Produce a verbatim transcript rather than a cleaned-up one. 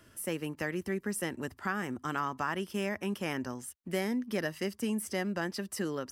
saving thirty-three percent with Prime on all body care and candles. Then get a fifteen-stem bunch of tulips